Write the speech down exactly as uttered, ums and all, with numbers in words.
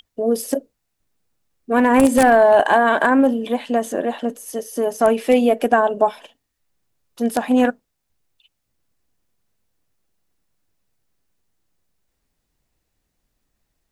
والص- وانا عايزة أ- اعمل رحلة رحلة س- س- صيفية كده على البحر. تنصحيني أروح؟